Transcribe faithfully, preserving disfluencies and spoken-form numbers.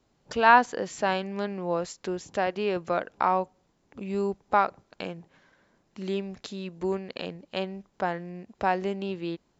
class assignment was to study about Au Yue Pak and Lim Kim Boon and N Palanivelu